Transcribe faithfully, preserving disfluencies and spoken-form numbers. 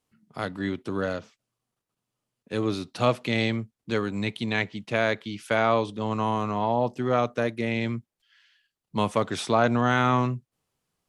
I agree with the ref. It was a tough game. There were nicky-nacky tacky fouls going on all throughout that game. Motherfuckers sliding around.